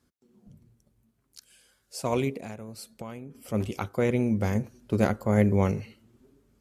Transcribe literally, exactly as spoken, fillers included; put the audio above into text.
Solid arrows point from the acquiring bank to the acquired one.